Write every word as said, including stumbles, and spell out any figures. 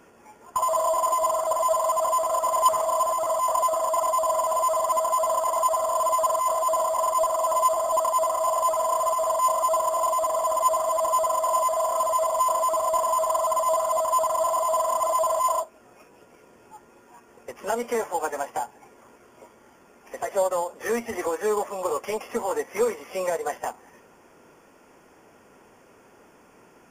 津波警報が出ました。先ほどじゅういちじごじゅうごふんごろ近畿地方で強い地震がありました。